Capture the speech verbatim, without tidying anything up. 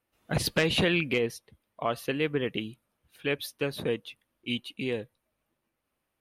A special guest or celebrity flips the switch each year.